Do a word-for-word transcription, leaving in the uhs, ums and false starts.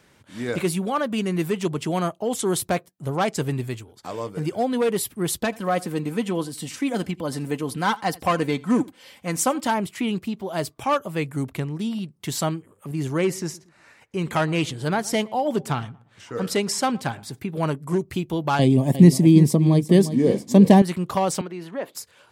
Yeah. Because you want to be an individual, but you want to also respect the rights of individuals. I love it. And the only way to respect the rights of individuals is to treat other people as individuals, not as part of a group. And sometimes treating people as part of a group can lead to some of these racist incarnations. I'm not saying all the time. Sure. I'm saying sometimes. If people want to group people by you know ethnicity and something like this, yeah. sometimes it can cause some of these rifts.